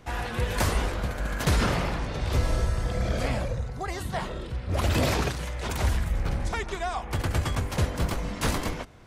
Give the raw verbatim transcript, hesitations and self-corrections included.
Damn, what is that? Take it out!